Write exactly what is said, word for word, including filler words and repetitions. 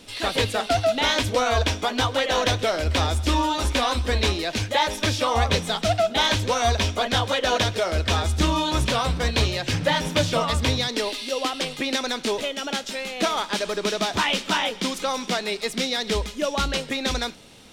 Cause it's a man's world, but not without a girl. Cause two's company, that's for sure. It's a man's world, but not without a girl. Cause two's company, that's for sure. It's me and you. You want me? Phenomenon two. Phenomenon three. Car, and the bada bada bada. Bye, bye. Two's company, it's me and you. You want me? Phenomenon